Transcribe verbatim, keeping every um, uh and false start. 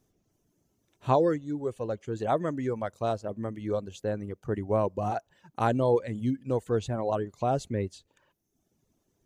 How are you with electricity? I remember you in my class. I remember you understanding it pretty well, but I know, and you know firsthand a lot of your classmates.